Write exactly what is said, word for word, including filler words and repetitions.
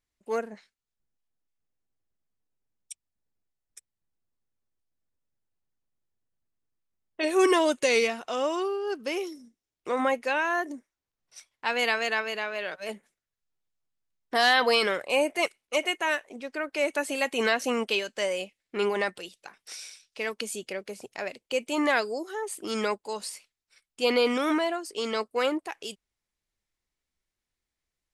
ocurre. Es una botella. Oh, ve. Oh my God. A ver, a ver, a ver, a ver, a ver. Ah, bueno, este, este está, yo creo que esta sí la atinás sin que yo te dé ninguna pista. Creo que sí, creo que sí. A ver, ¿qué tiene agujas y no cose? Tiene números y no cuenta y